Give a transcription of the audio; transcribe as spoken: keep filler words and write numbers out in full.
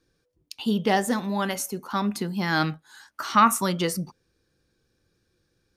He doesn't want us to come to him constantly just